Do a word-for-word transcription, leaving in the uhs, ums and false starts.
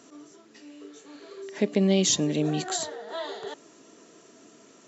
хэппи нейшн ремикс